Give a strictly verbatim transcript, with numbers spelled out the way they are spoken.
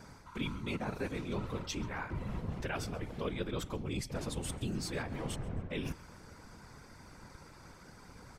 Primera rebelión con China. Tras la victoria de los comunistas a sus quince años, el